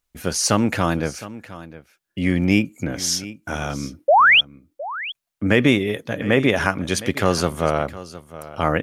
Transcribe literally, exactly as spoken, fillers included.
for some kind of some kind of uniqueness. Um, um, maybe it, maybe it happened just because of uh, our